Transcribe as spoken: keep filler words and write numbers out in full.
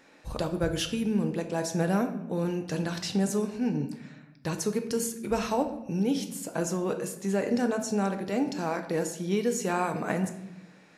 darüber geschrieben und Black Lives Matter. Und dann dachte ich mir so, hm, dazu gibt es überhaupt nichts. Also ist dieser internationale Gedenktag, der ist jedes Jahr am einundzwanzigsten